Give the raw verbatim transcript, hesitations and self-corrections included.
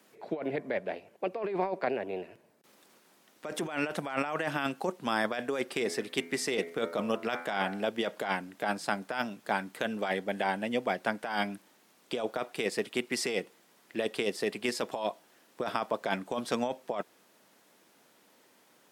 ควรเฮ็ดแบบใดมันต้องได้เว้ากันอันนี้นะปัจจุบันรัฐบาลลาวได้ร่างกฎหมายว่าด้วยเขตเศรษฐกิจพิเศษเพื่อกำหนดหลักการระเบียบการการสั่งตั้งการเคลื่อนไหวบรรดานโยบายต่างๆเกี่ยวกับเขตเศรษฐกิจพิเศษและเขตเศรษฐกิจเฉพาะเพื่อหาประกันความสงบปลอด